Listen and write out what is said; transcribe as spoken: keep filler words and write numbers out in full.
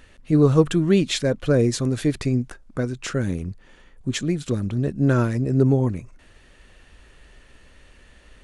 He will hope to reach that place on the fifteenth by the train, which leaves London at nine in the morning.